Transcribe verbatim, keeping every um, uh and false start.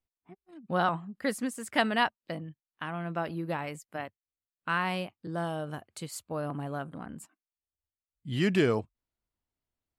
Well, Christmas is coming up, and I don't know about you guys, but I love to spoil my loved ones. You do.